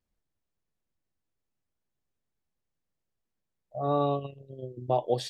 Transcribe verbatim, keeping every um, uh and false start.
あー、まあ、おっ